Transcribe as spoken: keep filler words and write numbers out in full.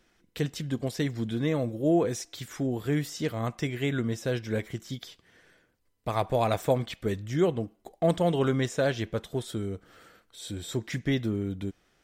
Quel type de conseil vous donnez? En gros, est-ce qu'il faut réussir à intégrer le message de la critique par rapport à la forme qui peut être dure, donc entendre le message et pas trop se, se, s'occuper de, de,